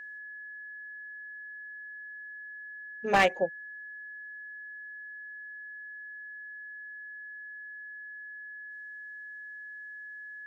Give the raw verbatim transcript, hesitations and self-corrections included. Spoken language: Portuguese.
Michael.